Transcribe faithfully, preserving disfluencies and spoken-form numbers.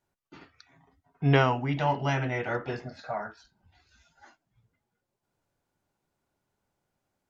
No, we don't laminate our business cards.